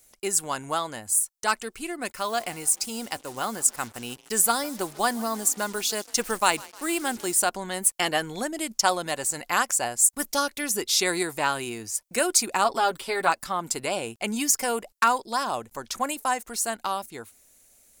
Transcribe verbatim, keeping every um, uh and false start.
is One Wellness. Doctor Peter McCullough and his team at The Wellness Company designed the One Wellness membership to provide free monthly supplements and unlimited telemedicine access with doctors that share your values. Go to out loud care dot com today and use code OUTLOUD for twenty-five percent off your